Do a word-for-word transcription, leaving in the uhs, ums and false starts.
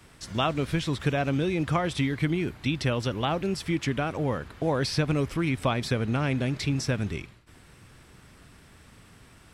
Loudon officials could add a million cars to your commute. Details at loudons future dot org or seven oh three, five seven nine, one nine seven oh.